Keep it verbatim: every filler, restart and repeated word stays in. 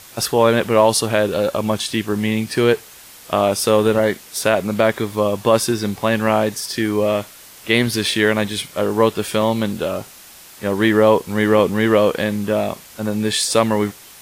a skull in it, but it also had a, a much deeper meaning to it. Uh, so then I sat in the back of uh, buses and plane rides to uh, games this year, and I just I wrote the film and uh, you know rewrote and rewrote and rewrote, and uh, and then this summer we